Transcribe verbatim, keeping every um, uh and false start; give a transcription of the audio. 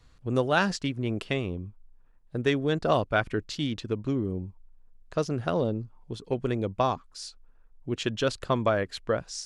When the last evening came, and they went up after tea to the Blue Room, Cousin Helen was opening a box which had just come by express.